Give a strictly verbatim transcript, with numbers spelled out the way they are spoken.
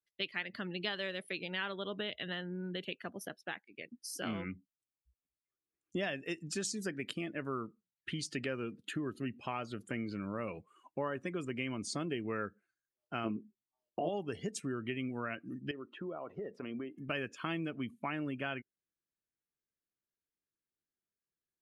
they kind of come together, they're figuring out a little bit, and then they take a couple steps back again. So mm. yeah, it just seems like they can't ever piece together two or three positive things in a row. Or I think it was the game on Sunday where um, all the hits we were getting were at, they were two out hits. I mean, we, by the time that we finally got